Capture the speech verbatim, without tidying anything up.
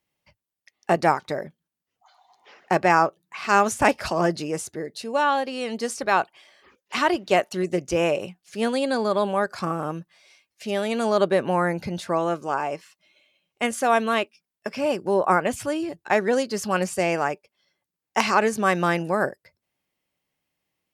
a doctor about how psychology is spirituality and just about how to get through the day, feeling a little more calm, feeling a little bit more in control of life. And so I'm like, okay, well, honestly, I really just want to say, like, how does my mind work?